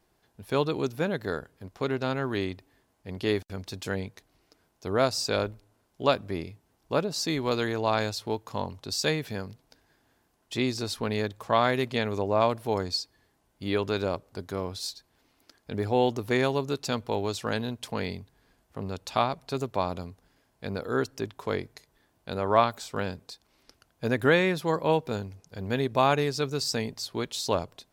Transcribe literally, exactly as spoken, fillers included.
and filled it with vinegar, and put it on a reed, and gave him to drink. The rest said, Let be. Let us see whether Elias will come to save him. Jesus, when he had cried again with a loud voice, yielded up the ghost. And behold, the veil of the temple was rent in twain, from the top to the bottom, and the earth did quake, and the rocks rent. And the graves were open, and many bodies of the saints which slept